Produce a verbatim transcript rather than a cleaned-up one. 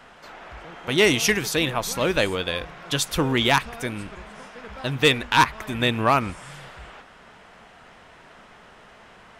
But yeah, you should have seen how slow they were there. Just to react and and then act and then run.